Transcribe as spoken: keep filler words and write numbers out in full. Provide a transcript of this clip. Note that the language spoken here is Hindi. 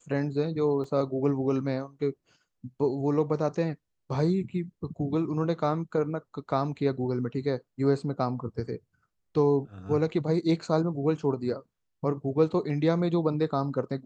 फ्रेंड्स हैं जो ऐसा गूगल वूगल में है उनके, वो वो लोग बताते हैं भाई कि गूगल उन्होंने काम करना काम किया गूगल में, ठीक है, यूएस में काम करते थे। तो हाँ। बोला कि भाई एक साल में गूगल छोड़ दिया, और गूगल तो इंडिया में जो बंदे काम करते हैं